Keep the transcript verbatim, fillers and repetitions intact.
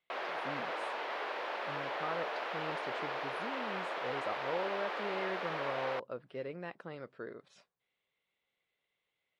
Disease. When a product claims to treat a disease, there's a whole F D A rigmarole of getting that claim approved.